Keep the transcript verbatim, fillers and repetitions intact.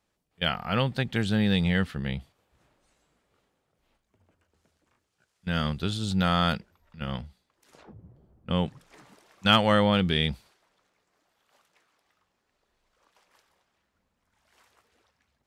Yeah, I don't think there's anything here for me. No, this is not... No. Nope. Not where I want to be.